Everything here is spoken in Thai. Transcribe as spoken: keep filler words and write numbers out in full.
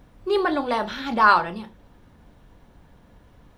นี่มันโรงแรมห้าดาวนะเนี่ย